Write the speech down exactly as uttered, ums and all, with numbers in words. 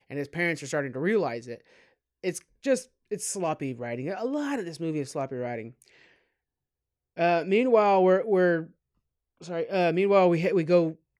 and his parents are starting to realize it. It's just, it's sloppy writing. A lot of this movie is sloppy writing. Uh, meanwhile, we're, we're, sorry, uh, meanwhile, we hit, we go